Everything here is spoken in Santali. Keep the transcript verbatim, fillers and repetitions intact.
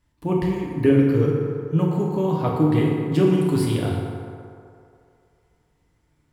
ᱯᱩᱴᱷᱤ, ᱰᱟᱹᱲᱠᱟᱹ ᱱᱩᱠᱩ ᱠᱚ ᱦᱟᱹᱠᱩ ᱜᱮ ᱡᱚᱢᱤᱧ ᱠᱩᱥᱤᱭᱟᱜᱼᱟ ᱾